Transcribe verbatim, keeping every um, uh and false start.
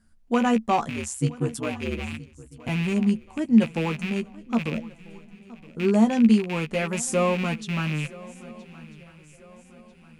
What I thought his secrets were hidden, and them he couldn't afford to make public. Let 'em be worth ever so much money.